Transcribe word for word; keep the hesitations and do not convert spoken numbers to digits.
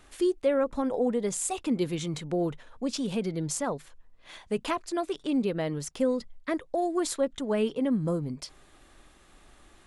Feet thereupon ordered a second division to board, which he headed himself. The captain of the Indiaman was killed, and all were swept away in a moment.